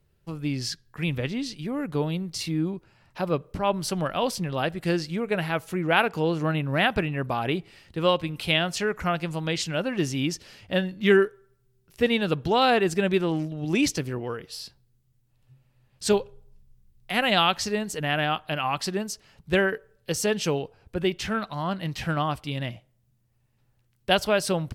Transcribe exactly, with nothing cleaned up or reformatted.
of these green veggies, you're going to have a problem somewhere else in your life because you're going to have free radicals running rampant in your body, developing cancer, chronic inflammation, and other disease, and your thinning of the blood is going to be the least of your worries. So antioxidants and, anti- and oxidants, they're essential, but they turn on and turn off D N A. That's why it's so